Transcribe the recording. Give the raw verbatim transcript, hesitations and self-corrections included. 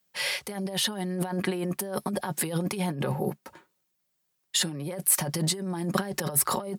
der an der Scheunenwand lehnte und abwehrend die Hände hob. Schon jetzt hatte Jim ein breiteres Kreuz